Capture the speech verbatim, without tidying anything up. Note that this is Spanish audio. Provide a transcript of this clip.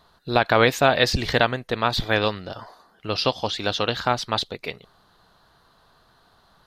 La cabeza es ligeramente más redonda, los ojos y las orejas más pequeños.